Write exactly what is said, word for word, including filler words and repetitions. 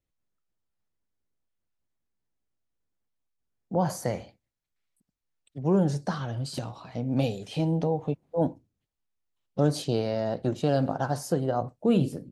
哇塞，无论是大人小孩，每天都会用，而且有些人把它设计到柜子里。